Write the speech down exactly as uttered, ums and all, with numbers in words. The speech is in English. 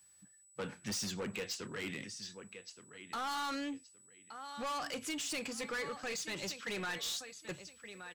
but this is what gets the rating. This is what gets the rating. Um, gets the rating. Well, it's interesting because The Great Replacement is pretty much the,